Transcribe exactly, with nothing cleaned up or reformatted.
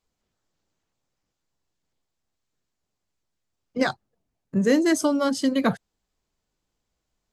いや、全然そんな心理学